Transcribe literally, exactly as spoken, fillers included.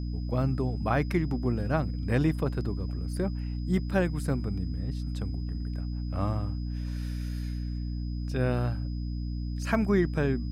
Cuando 마이클 부블레랑 넬리 퍼타도가 불렀어요. 이팔구삼 번님의 신청곡입니다. 아, 자 삼구일팔